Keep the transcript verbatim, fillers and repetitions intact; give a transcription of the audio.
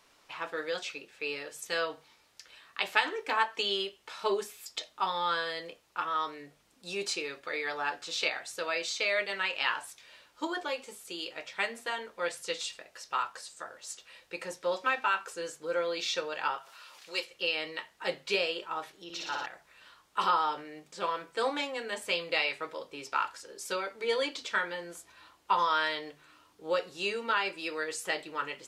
I have a real treat for you. So I finally got the post on um, YouTube where you're allowed to share. So I shared and I asked, who would like to see a Trendsend or a Stitch Fix box first? Because both my boxes literally showed up within a day of each other. Um, so I'm filming in the same day for both these boxes. So it really determines on what you, my viewers, said you wanted to